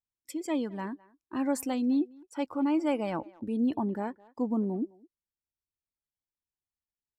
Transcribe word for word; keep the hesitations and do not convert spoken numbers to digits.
थि जायोब्ला, आर'जलाइनि सायख'नाय जायगायाव बेनि अनगा गुबुन मुं